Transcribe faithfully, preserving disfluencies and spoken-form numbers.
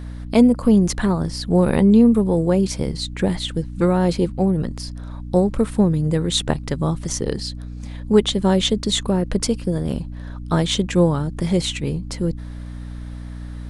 In the Queen's palace were innumerable waiters dressed with variety of ornaments, all performing their respective offices, which if I should describe particularly, I should draw out the history to it.